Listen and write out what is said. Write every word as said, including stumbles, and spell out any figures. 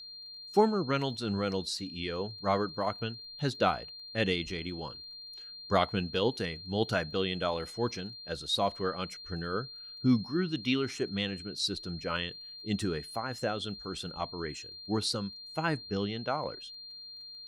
Former Reynolds and Reynolds C E O Robert Brockman has died at age eighty-one. Brockman built a multi-billion dollar fortune as a software entrepreneur who grew the dealership management system giant into a five thousand person operation worth some five billion dollars.